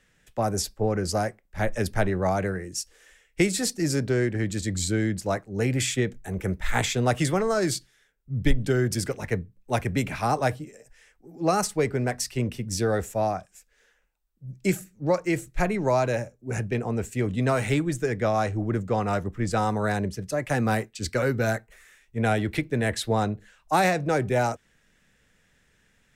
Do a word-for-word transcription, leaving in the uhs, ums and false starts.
by the supporters, like as Paddy Ryder is. He just is a dude who just exudes like leadership and compassion. Like he's one of those big dudes who's got like a like a big heart. Like he, last week when Max King kicked zero five, if if Paddy Ryder had been on the field, you know, he was the guy who would have gone over, put his arm around him, said, "It's okay, mate, just go back. You know, you'll kick the next one." I have no doubt